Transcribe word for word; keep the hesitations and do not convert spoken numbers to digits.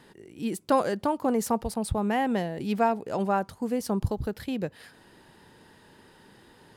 Il, tant, tant qu'on est cent pour cent soi-même, il va, on va trouver son propre tribe.